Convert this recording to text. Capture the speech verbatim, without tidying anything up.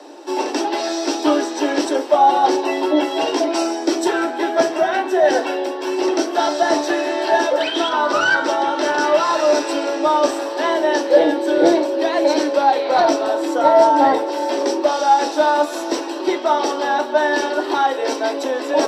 Pushed you too far, took you for granted. Thought that you did every problem, but now I would do most anything to get you back by my side. But I just keep on laughing, hiding that you do.